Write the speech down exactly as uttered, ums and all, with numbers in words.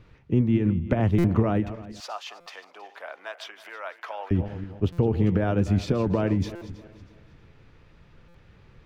Indian batting great Sachin Tendulkar, and that's who Virat Kohli was talking about as he celebrated his